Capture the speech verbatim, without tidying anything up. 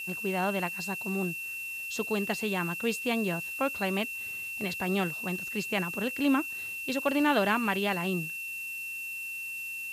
el cuidado de la casa común. Su cuenta se llama Christian Youth for Climate, en español Juventud Cristiana por el Clima, y su coordinadora María Laín.